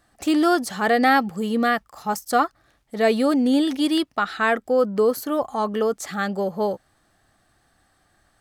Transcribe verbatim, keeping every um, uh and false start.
माथिल्लो झरना भुइँमा खस्छ र यो निलगिरी पाहाडको दोस्रो अग्लो छाँगो हो।